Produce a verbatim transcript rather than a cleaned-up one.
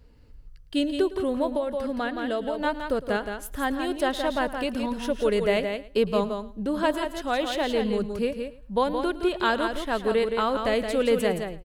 কিন্তু ক্রমবর্ধমান লবণাক্ততা স্থানীয় চাষাবাদকে ধ্বংস করে দেয় এবং দুহাজার ছয় সালের মধ্যে বন্দরটি আরব সাগরের আওতায় চলে যায়।